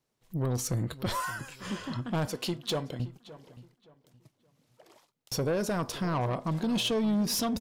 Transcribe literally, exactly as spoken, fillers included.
will sink. I have to keep jumping. So there's our tower. I'm going to show you something